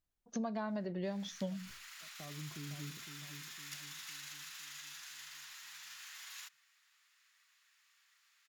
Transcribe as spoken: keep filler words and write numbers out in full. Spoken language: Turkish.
Aklıma gelmedi biliyor musun? Kazım Koyuncu.